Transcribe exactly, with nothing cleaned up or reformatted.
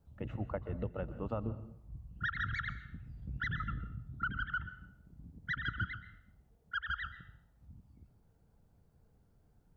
Keď fúkate dopredu, dozadu.